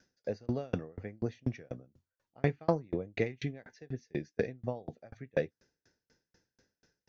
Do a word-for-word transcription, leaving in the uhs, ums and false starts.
As a learner of English and German, I value engaging activities that involve everyday